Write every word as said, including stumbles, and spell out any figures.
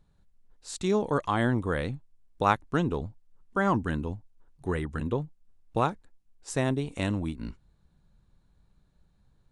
Steel or iron gray, black brindle, brown brindle, gray brindle, black, sandy, and wheaten.